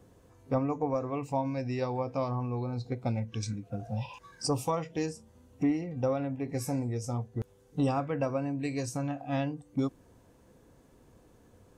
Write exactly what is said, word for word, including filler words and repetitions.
हम लोग को वर्बल फॉर्म में दिया हुआ था और हम लोगों ने उसके कनेक्टिव्स लिखा था। So first is P double implication negation of Q. यहाँ पे डबल इम्प्लीकेशन है एंड क्यू